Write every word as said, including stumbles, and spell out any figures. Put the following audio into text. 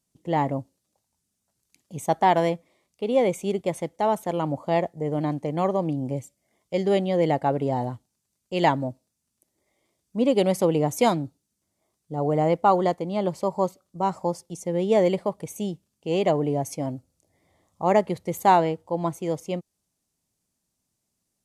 Claro. Esa tarde quería decir que aceptaba ser la mujer de don Antenor Domínguez, el dueño de la cabriada, el amo. Mire que no es obligación. La abuela de Paula tenía los ojos bajos y se veía de lejos que sí, que era obligación. Ahora que usted sabe cómo ha sido siempre